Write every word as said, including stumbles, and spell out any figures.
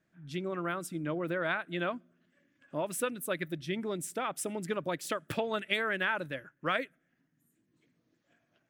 jingling around so you know where they're at, you know? All of a sudden, it's like if the jingling stops, someone's going to like start pulling Aaron out of there, right?